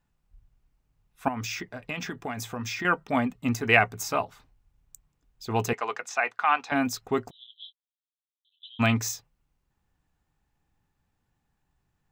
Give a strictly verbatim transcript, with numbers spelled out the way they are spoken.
from uh, entry points from SharePoint into the app itself. So we'll take a look at site contents, quick links.